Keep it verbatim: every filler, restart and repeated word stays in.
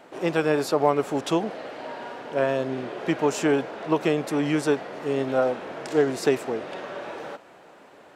Internet is a wonderful tool, and people should look into use it in a very safe way.